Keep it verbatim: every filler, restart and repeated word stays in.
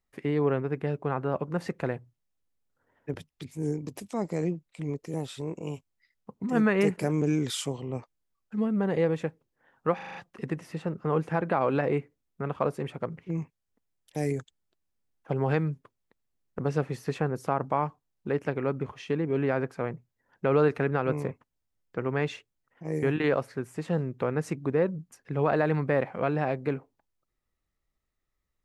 في ايه؟ والراوندات الجايه هتكون عددها أكبر، نفس الكلام. بت- بت- بتدفع قريب كلمتين عشان ايه؟ ت- المهم ايه تكمل الشغلة. المهم انا ايه يا باشا، رحت اديت ستيشن، انا قلت هرجع اقول لها ايه ان انا خلاص ايه مش هكمل. مم. ايوه. فالمهم بس في السيشن الساعه أربعة، لقيت لك الواد بيخش لي بيقول لي عايزك ثواني، لو الواد اللي كلمني على مم. الواتساب. قلت له ماشي. بيقول ايوه. لي اصل السيشن بتوع الناس الجداد اللي هو قال عليهم امبارح وقال لي هاجله.